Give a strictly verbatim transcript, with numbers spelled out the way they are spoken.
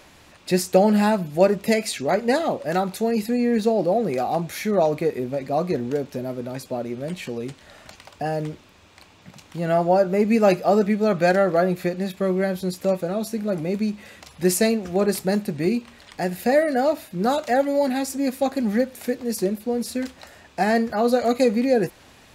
just don't have what it takes right now. And I'm twenty-three years old only. I'm sure I'll get I'll get ripped and have a nice body eventually. And you know what? Maybe like other people are better at writing fitness programs and stuff. And I was thinking like maybe this ain't what it's meant to be. And fair enough. Not everyone has to be a fucking ripped fitness influencer. And I was like, okay, video edit.